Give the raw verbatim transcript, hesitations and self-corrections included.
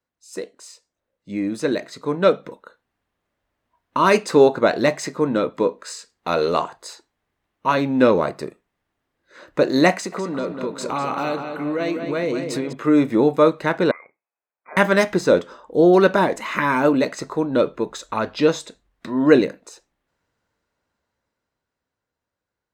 six. Use a lexical notebook. I talk about lexical notebooks a lot. I know I do. But lexical, lexical notebooks, notebooks are a great, great way, way to improve your vocabulary. I have an episode all about how lexical notebooks are just brilliant.